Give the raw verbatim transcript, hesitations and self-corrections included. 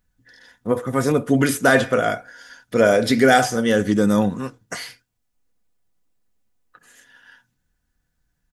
Não vou ficar fazendo publicidade para para de graça na minha vida, não.